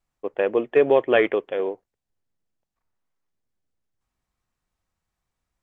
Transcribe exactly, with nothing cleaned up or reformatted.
होता है, बोलते हैं बहुत लाइट होता है वो।